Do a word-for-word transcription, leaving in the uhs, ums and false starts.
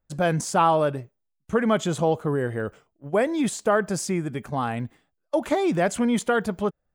been solid pretty much his whole career here. When you start to see the decline, okay, that's when you start to play.